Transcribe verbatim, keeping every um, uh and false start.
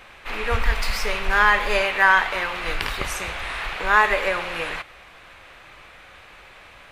You don't have to say Ngar E Ra Eungel. Just say Ngar E Eungel.